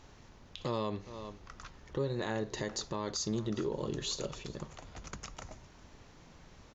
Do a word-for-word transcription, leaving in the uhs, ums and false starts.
Um, um, go ahead and add a text box. You need to do all your stuff, you know.